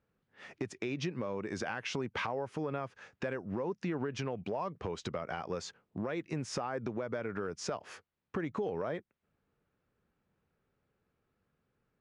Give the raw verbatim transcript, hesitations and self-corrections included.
Its agent mode is actually powerful enough that it wrote the original blog post about Atlas right inside the web editor itself. Pretty cool, right?